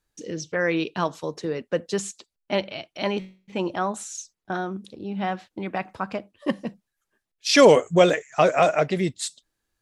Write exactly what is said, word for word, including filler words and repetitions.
is very helpful to it. But just a- anything else um, that you have in your back pocket? Sure. Well, I, I'll give you